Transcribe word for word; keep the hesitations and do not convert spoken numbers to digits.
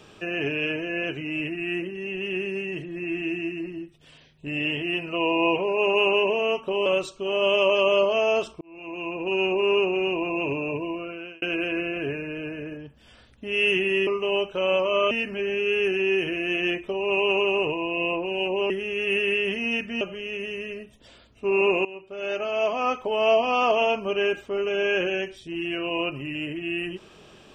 in locos quasque in loca me cogibit super aquam reflexionis